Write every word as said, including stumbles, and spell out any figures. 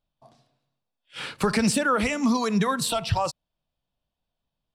For consider him who endured such hostility